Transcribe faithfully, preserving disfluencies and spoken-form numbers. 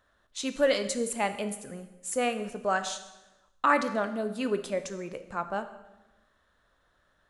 She put it into his hand instantly, saying with a blush, "I did not know you would care to read it, Papa."